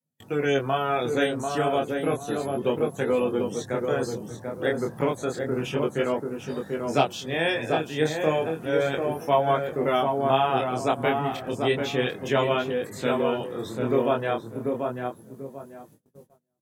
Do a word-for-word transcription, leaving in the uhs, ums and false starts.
który ma zainicjować proces budowy tego lodowiska. To jest jakby proces, który się dopiero zacznie. Jest to uchwała, która ma zapewnić podjęcie działań w celu zbudowania